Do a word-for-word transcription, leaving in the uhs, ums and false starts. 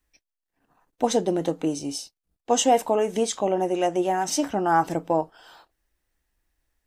Πώς το αντιμετωπίζεις? Πόσο εύκολο ή δύσκολο είναι δηλαδή για έναν σύγχρονο άνθρωπο